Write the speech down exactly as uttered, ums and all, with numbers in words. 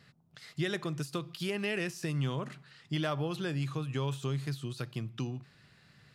Y él le contestó: ¿quién eres, Señor? Y la voz le dijo: yo soy Jesús, a quien tú